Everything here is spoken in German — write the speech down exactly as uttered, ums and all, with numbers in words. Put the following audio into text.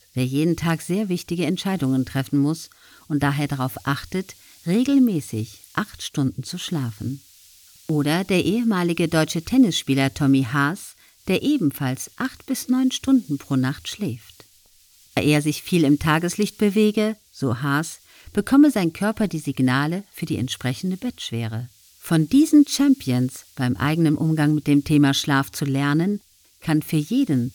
Wer jeden Tag sehr wichtige Entscheidungen treffen muss und daher darauf achtet, regelmäßig acht Stunden zu schlafen. Oder der ehemalige deutsche Tennisspieler Tommy Haas, der ebenfalls acht bis neun Stunden pro Nacht schläft. Da er sich viel im Tageslicht bewege, so Haas, bekomme sein Körper die Signale für die entsprechende Bettschwere. Von diesen Champions beim eigenen Umgang mit dem Thema Schlaf zu lernen, kann für jeden